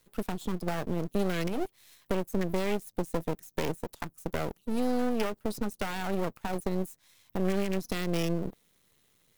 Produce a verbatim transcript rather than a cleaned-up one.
professional development, e-learning, but it's in a very specific space. It talks about you, your personal style, your presence, and really understanding